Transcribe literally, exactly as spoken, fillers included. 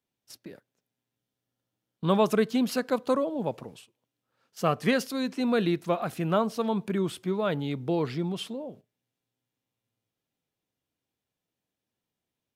аспект. Но возвратимся ко второму вопросу. Соответствует ли молитва о финансовом преуспевании Божьему Слову?